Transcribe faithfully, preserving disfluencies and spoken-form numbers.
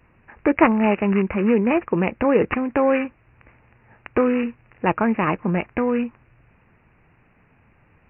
Tôi càng ngày càng nhìn thấy nhiều nét của mẹ tôi ở trong tôi. Tôi là con gái của mẹ tôi.